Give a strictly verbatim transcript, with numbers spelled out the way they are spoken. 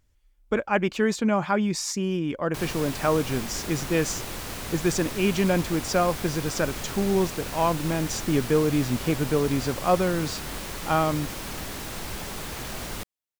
But I'd be curious to know how you see artificial intelligence. Is this is this an agent unto itself? Is it a set of tools that augments the abilities and capabilities of others? Um,